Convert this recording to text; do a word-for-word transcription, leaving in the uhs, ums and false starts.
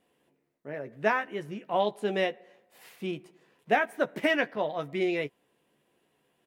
right? Like that is the ultimate feat. That's the pinnacle of being a